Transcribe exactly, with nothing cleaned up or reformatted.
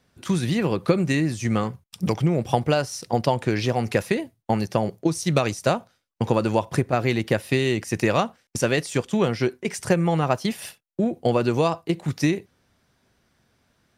tous vivre comme des humains. Donc nous, on prend place en tant que gérant de café, en étant aussi barista. Donc on va devoir préparer les cafés, et cetera. Ça va être surtout un jeu extrêmement narratif où on va devoir écouter